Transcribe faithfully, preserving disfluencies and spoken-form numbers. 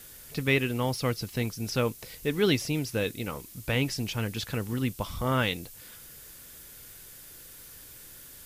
activated and all sorts of things. And so it really seems that, you know, banks in China are just kind of really behind